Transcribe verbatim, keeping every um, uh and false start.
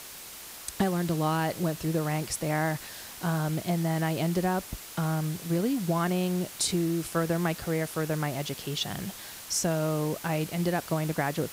I learned a lot, went through the ranks there. Um, and then I ended up um, really wanting to further my career, further my education. So I ended up going to graduate